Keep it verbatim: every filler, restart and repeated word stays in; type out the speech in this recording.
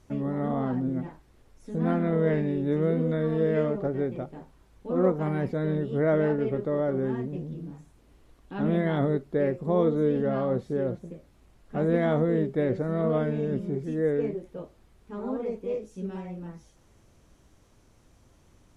者は皆砂の上に自分の家を建てた愚かな人に比べることができます。雨が降って洪水が押し寄せ、風が吹いてその場に打ちつけると倒れてしまいます。